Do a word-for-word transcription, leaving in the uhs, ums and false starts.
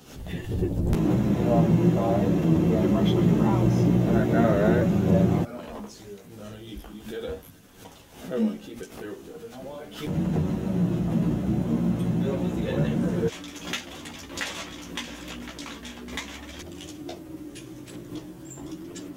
Yeah, brush on your brows. I know, right? Yeah. No, you, you gotta. I don't want to keep it there. I want to keep it.